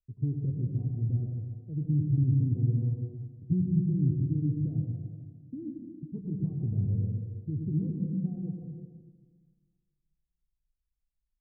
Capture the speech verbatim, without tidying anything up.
the cool stuff they're talking about, everything's coming from below, spooky things, scary stuff. Here's what they talk about, right? They say, no, Chicago,